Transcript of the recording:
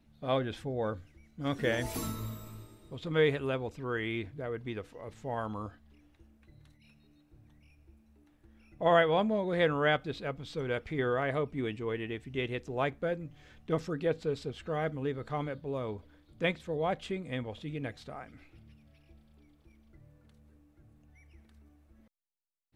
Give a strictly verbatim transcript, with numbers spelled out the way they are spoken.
Oh, just four. Okay. Well, somebody hit level three. That would be the a farmer. All right, well, I'm going to go ahead and wrap this episode up here. I hope you enjoyed it. If you did, hit the like button. Don't forget to subscribe and leave a comment below. Thanks for watching, and we'll see you next time.